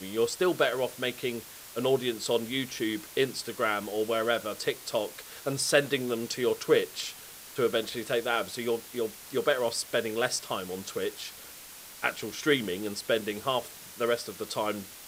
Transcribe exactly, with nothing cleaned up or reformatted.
You're still better off making an audience on YouTube, Instagram, or wherever, TikTok, and sending them to your Twitch to eventually take that out. So you're you're you're better off spending less time on Twitch, actual streaming, and spending half the rest of the time